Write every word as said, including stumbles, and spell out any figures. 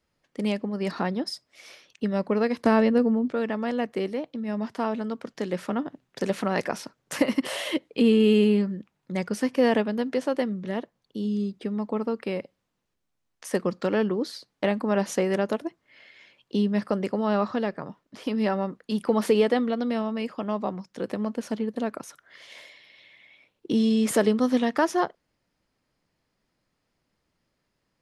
tenía como diez años, y me acuerdo que estaba viendo como un programa en la tele y mi mamá estaba hablando por teléfono, teléfono de casa. Y la cosa es que de repente empieza a temblar y yo me acuerdo que se cortó la luz, eran como las seis de la tarde, y me escondí como debajo de la cama. Y mi mamá, y como seguía temblando, mi mamá me dijo, no, vamos, tratemos de salir de la casa. Y salimos de la casa